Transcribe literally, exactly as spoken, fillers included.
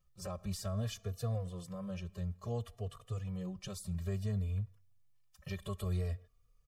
zapísané v špeciálnom zozname, že ten kód, pod ktorým je účastník vedený, že kto to je.